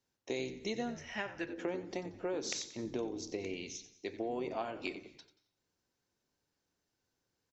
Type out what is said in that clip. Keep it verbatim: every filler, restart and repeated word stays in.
They didn't have the printing press in those days, the boy argued.